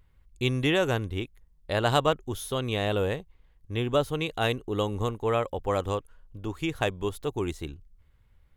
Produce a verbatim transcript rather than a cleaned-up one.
ইন্দিৰা গান্ধীক এলাহাবাদ উচ্চ ন্যায়ালয়ে নিৰ্বাচনী আইন উলংঘন কৰাৰ অপৰাধত দোষী সাব্যস্ত কৰিছিল।